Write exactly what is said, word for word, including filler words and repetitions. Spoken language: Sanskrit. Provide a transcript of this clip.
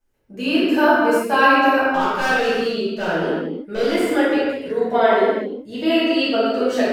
दीर्घ विस्तारित आकारैः युक्तानि मेलिस्मटिक् रूपाणि इवेति वक्तुं शक्यते।